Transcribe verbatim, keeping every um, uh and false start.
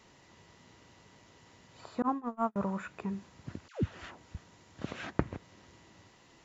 сема лаврушкин